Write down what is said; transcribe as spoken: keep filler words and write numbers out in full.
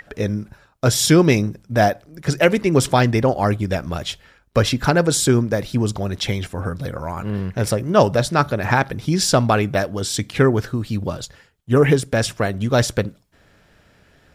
And assuming that, because everything was fine, they don't argue that much. But she kind of assumed that he was going to change for her later on. Mm. And it's like, no, that's not going to happen. He's somebody that was secure with who he was. You're his best friend. You guys spent